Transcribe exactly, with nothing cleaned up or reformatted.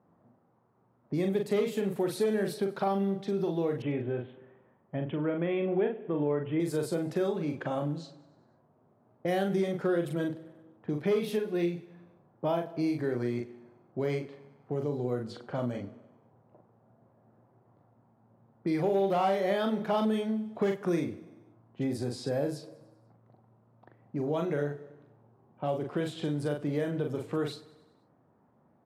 The invitation for sinners to come to the Lord Jesus and to remain with the Lord Jesus until he comes, and the encouragement to patiently but eagerly wait for the Lord's coming. Behold, I am coming quickly, Jesus says. You wonder how the Christians at the end of the first